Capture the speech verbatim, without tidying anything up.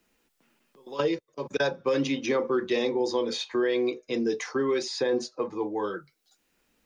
The life of that bungee jumper dangles on a string in the truest sense of the word.